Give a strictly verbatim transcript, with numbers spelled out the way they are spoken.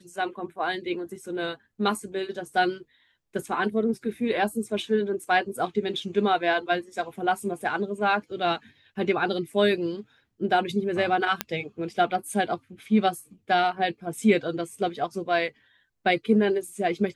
zusammenkommt vor allen Dingen und sich so eine Masse bildet, dass dann das Verantwortungsgefühl erstens verschwindet und zweitens auch die Menschen dümmer werden, weil sie sich darauf verlassen, was der andere sagt oder halt dem anderen folgen und dadurch nicht mehr selber nachdenken. Und ich glaube, das ist halt auch viel, was da halt passiert. Und das ist, glaube ich, auch so bei, bei Kindern ist es ja, ich möchte